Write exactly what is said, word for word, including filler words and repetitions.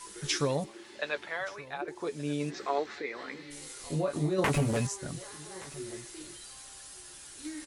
Patrol. And apparently adequate means all failing. What will convince them?